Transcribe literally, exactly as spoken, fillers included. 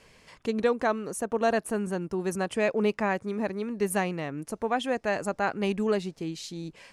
Kingdom Come se podle recenzentů vyznačuje unikátním herním designem. Co považujete za ta nejdůležitější